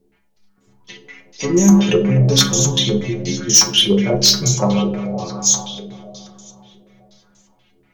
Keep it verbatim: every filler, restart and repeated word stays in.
Sovint freqüentes els científics i societats internacionals.